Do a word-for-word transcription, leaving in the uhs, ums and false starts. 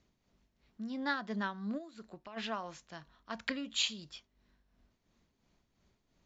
Не надо нам музыку, пожалуйста, отключить.